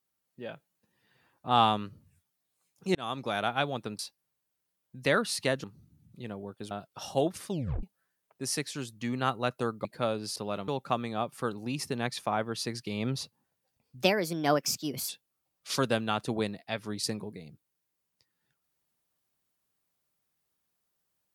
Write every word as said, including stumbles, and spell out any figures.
Yeah. Um, you know, I'm glad. I, I want them to, their schedule, you know, work is uh, hopefully the Sixers do not let their go because to let them coming up for at least the next five or six games. There is no excuse for them not to win every single game.